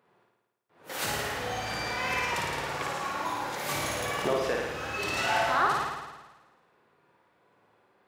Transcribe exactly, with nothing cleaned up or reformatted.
No sé.